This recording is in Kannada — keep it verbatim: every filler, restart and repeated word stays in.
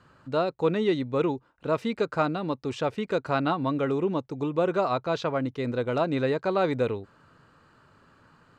ದ ಕೊನೆಯ ಇಬ್ಬರು, ರಫೀಕಖಾನ ಮತ್ತು ಶಫೀಕಖಾನ, ಮಂಗಳೂರು ಮತ್ತು ಗುಲ್ಬರ್ಗಾ ಆಕಾಶವಾಣಿ ಕೇಂದ್ರಗಳ ನಿಲಯ ಕಲಾವಿದರು.